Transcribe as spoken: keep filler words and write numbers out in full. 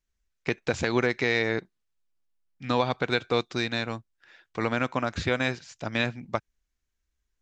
que te asegure que no vas a perder todo tu dinero. Por lo menos con acciones también es